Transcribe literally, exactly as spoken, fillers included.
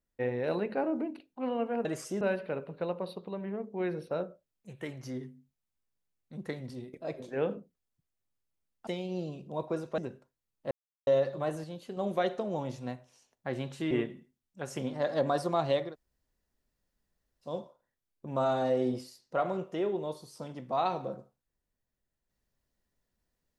É, ela encarou bem tranquilo, na Parecido? verdade, cara, porque ela passou pela mesma coisa, sabe? Entendi, entendi. Aqui Entendeu? tem uma coisa parecida, é, mas a gente não vai tão longe, né? A gente, assim, é, é mais uma regra, só, mas para manter o nosso sangue bárbaro,